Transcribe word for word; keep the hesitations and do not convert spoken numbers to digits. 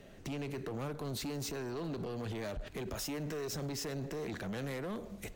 tiene que tomar conciencia de dónde podemos llegar. El paciente de San Vicente, el camionero,